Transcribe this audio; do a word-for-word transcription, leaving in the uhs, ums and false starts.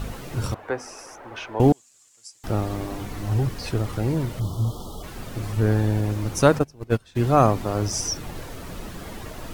לחפש משמעות, לחפש את המהות של החיים, ומצא את עצמו דרך שירה, ואז